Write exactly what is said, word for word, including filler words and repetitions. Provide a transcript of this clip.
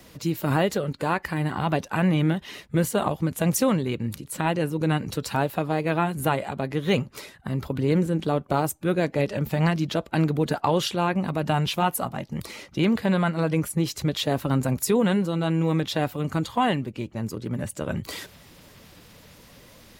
verhalte und gar keine Arbeit annehme, müsse auch mit Sanktionen leben. Die Zahl der sogenannten Totalverweigerer sei aber gering. Ein Problem sind laut Baas Bürgergeldempfänger, die Jobangebote ausschlagen, aber dann schwarz arbeiten. Dem könne man allerdings nicht mit schärferen Sanktionen, sondern nur mit schärferen Kontrollen begegnen, so die Ministerin.